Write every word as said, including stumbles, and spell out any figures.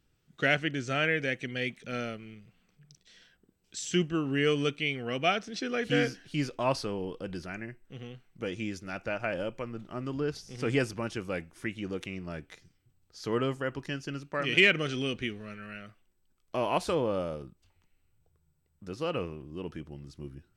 graphic designer that can make um, super real looking robots and shit like he's, that. He's also a designer, mm-hmm. but he's not that high up on the on the list. Mm-hmm. So he has a bunch of like freaky looking like sort of replicants in his apartment. Yeah, he had a bunch of little people running around. Oh, also, uh, there's a lot of little people in this movie.